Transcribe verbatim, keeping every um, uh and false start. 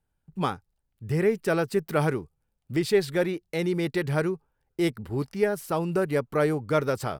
मा धेरै चलचित्रहरू, विशेष गरी एनिमेटेडहरू, एक भुतिया सौन्दर्य प्रयोग गर्दछ।